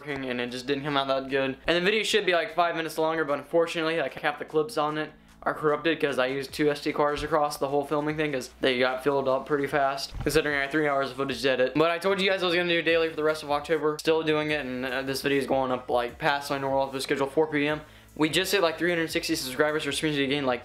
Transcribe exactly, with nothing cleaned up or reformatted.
and it just didn't come out that good. And the video should be like five minutes longer, but unfortunately like half the clips on it are corrupted because I used two S D cards across the whole filming thing because they got filled up pretty fast considering I had three hours of footage to edit. But I told you guys I was going to do daily for the rest of October. Still doing it, and uh, this video is going up like past my normal upload schedule, four P M We just hit like three hundred sixty subscribers, which means we gained like